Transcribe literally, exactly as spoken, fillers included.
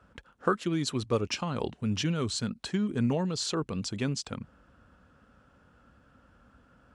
Hercules was but a child when Juno sent two enormous serpents against him.